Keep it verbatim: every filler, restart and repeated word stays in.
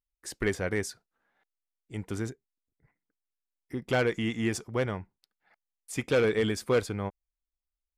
expresar eso. Entonces, eh, claro, y, y es, bueno, sí, claro, el esfuerzo, ¿no?